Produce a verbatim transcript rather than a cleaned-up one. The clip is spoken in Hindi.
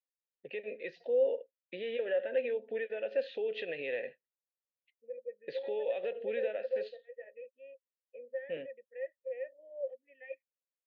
लेकिन इसको ये ये हो जाता है ना कि वो पूरी तरह से सोच नहीं रहे। बिल्कुल, बिल्कुल, इसको मतलब अगर पूरी तरह से स जाने की इंसान हुँ। जो डिप्रेस्ड है वो अपनी लाइफ